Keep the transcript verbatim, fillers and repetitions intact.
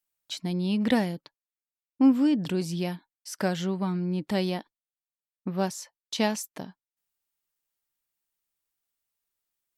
точно не играют. Вы, друзья, скажу вам не тая, вас часто